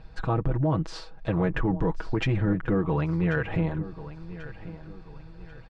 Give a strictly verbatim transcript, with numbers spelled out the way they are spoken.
He got up at once and went to a brook which he heard gurgling near at hand.